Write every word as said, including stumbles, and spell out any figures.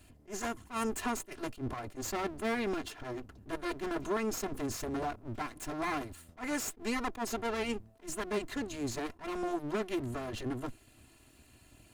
is a fantastic looking bike, and so I very much hope that they're going to bring something similar back to life. I guess the other possibility is that they could use it on a more rugged version of the